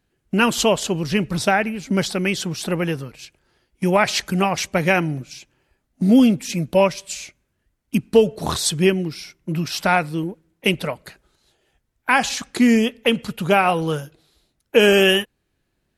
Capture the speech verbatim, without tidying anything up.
não só sobre os empresários, mas também sobre os trabalhadores. Eu acho que nós pagamos muitos impostos e pouco recebemos do Estado em troca. Acho que em Portugal uh,